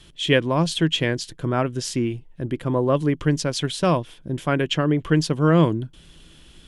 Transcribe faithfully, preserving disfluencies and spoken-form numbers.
She had lost her chance to come out of the sea and become a lovely princess herself and find a charming prince of her own.